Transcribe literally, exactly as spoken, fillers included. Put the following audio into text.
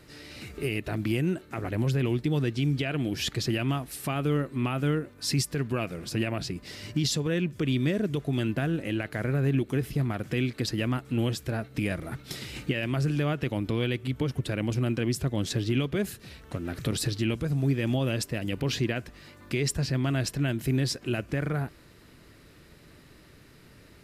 Eh, también hablaremos de lo último de Jim Jarmusch, que se llama Father, Mother, Sister, Brother, se llama así, y sobre el primer documental en la carrera de Lucrecia Martel, que se llama Nuestra Tierra. Y además del debate con todo el equipo, escucharemos una entrevista con Sergi López, con el actor Sergi López, muy de moda este año por Sirat, que esta semana estrena en cines La Terra